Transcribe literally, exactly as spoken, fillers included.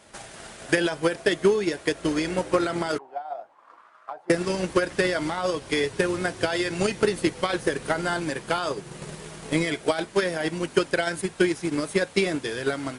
de las fuertes lluvias que tuvimos por la madrugada, haciendo un fuerte llamado que esta es una calle muy principal cercana al mercado, en el cual pues hay mucho tránsito, y si no se atiende de la manera